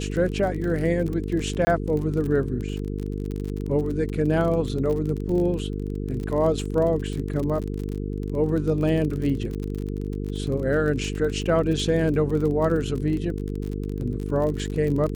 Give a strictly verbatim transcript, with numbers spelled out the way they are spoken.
Stretch out your hand with your staff over the rivers, over the canals and over the pools, and cause frogs to come up over the land of Egypt. So Aaron stretched out his hand over the waters of Egypt, and the frogs came up